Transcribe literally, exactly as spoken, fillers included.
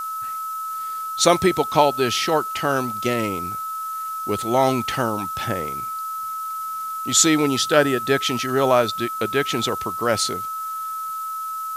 Some people call this short-term gain with long-term pain. You see, when you study addictions, you realize addictions are progressive.